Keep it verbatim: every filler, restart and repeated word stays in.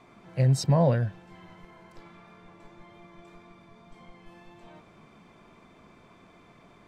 and smaller.